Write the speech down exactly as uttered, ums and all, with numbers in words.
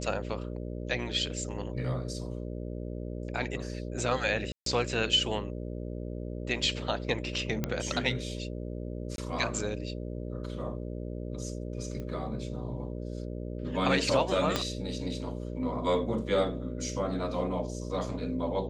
Sprache einfach. Englisch ist immer noch. Ja, ist auch. Sagen wir ehrlich, sollte schon den Spaniern gegeben werden, eigentlich. Fragen. Ganz ehrlich. Ja, klar. Das, das geht gar nicht, ne? Aber, wir waren aber ich glaube da nicht, nicht, nicht noch. Nur, aber gut, wir, Spanien hat auch noch Sachen in Marokko.